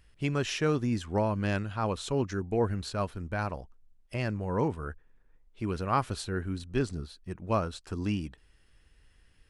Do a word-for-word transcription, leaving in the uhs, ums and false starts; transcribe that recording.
He must show these raw men how a soldier bore himself in battle, and, moreover, he was an officer whose business it was to lead.